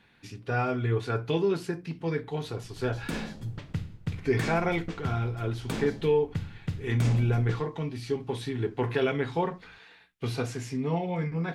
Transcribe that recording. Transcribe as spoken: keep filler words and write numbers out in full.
visitable, o sea, todo ese tipo de cosas, o sea, dejar al, al, al sujeto en la mejor condición posible, porque a lo mejor, pues asesinó en un